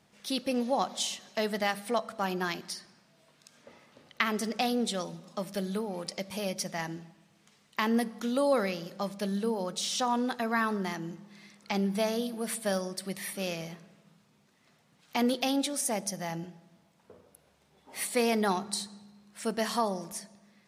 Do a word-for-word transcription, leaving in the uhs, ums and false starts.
keeping watch over their flock by night. And an angel of the Lord appeared to them, and the glory of the Lord shone around them, and they were filled with fear. And the angel said to them, "Fear not, for behold,